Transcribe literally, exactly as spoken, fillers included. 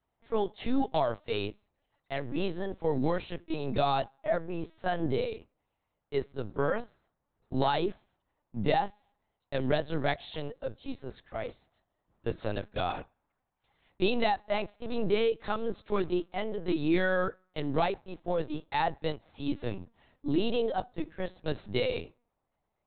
central to our faith and reason for worshiping God every Sunday is the birth, life, death, and resurrection of Jesus Christ, the Son of God. Being that Thanksgiving Day comes toward the end of the year and right before the Advent season, leading up to Christmas Day,